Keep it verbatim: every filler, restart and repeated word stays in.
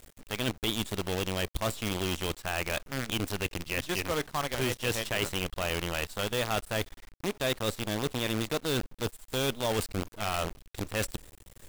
they're going to beat you to the ball anyway, plus you lose your tagger mm. into the congestion. You just got to kind of go who's just chasing a player anyway, so they're hard to take. Nick Daicos, you know, looking at him, he's got the, the third lowest con- uh, contested